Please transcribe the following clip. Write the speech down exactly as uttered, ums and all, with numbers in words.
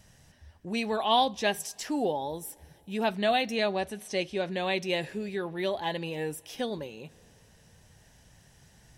We were all just tools. You have no idea what's at stake. You have no idea who your real enemy is. Kill me.